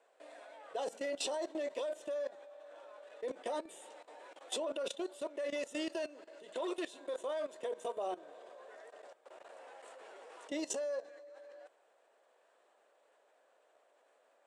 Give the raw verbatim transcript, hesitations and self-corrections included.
dass die entscheidenden Kräfte im Kampf zur Unterstützung der Jesiden die kurdischen Befreiungskämpfer waren. Diese